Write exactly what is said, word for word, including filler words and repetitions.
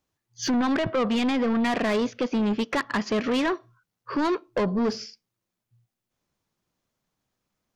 Su nombre proviene de una raíz que significa hacer ruido, hum o buzz.